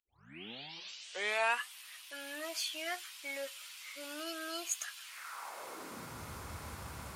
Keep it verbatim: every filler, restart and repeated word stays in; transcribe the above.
Euh, monsieur le ministre.